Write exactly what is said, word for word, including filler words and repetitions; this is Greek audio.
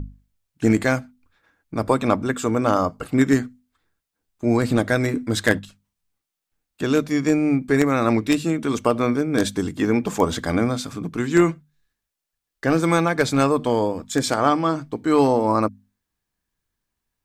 γενικά να πάω και να μπλέξω με ένα παιχνίδι που έχει να κάνει με σκάκι. Και λέω ότι δεν περίμενα να μου τύχει, τέλος πάντων δεν είναι στη τελική, δεν μου το φόρεσε κανένας αυτό το preview. Κανένας δεν με ανάγκασε να δω το Chessarama, το οποίο ανα...